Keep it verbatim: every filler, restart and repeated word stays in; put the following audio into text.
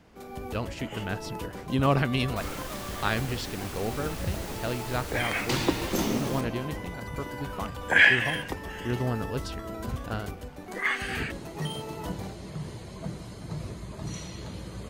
Don't shoot the messenger. You know what I mean? Like, I'm just going to go over everything, tell you exactly how it's working. If you don't want to do anything, that's perfectly fine. It's your home. You're the one that lives here. Uh,